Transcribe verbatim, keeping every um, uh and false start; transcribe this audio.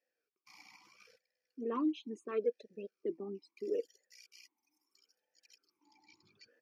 Blanche decided to beat the boys to it.